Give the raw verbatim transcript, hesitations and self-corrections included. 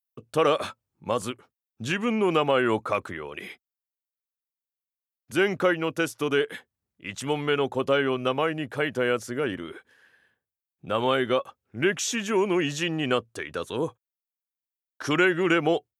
たらまず自分の名前を書くように。前回のテストでいち問目の答えを名前に書いたやつがいる。名前が歴史上の偉人になっていたぞ。くれぐれも